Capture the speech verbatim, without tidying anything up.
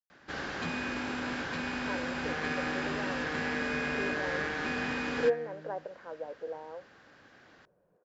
เรื่องนั้นกลายเป็นข่าวใหญ่ไปแล้ว